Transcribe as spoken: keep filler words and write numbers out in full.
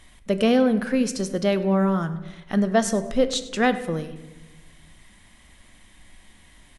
The gale increased as the day wore on, and the vessel pitched dreadfully.